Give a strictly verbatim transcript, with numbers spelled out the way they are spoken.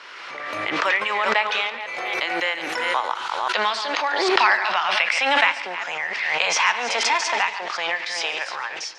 and put a new one back in, and then voila. The most important part about fixing a vacuum cleaner is having to test the vacuum cleaner to see if it runs.